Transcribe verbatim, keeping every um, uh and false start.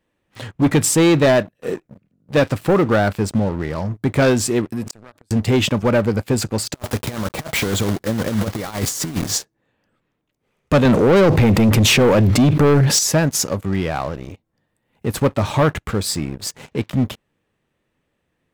We could say that that the photograph is more real because it, it's a representation of whatever the physical stuff the camera captures or and, and what the eye sees. But an oil painting can show a deeper sense of reality. It's what the heart perceives. It can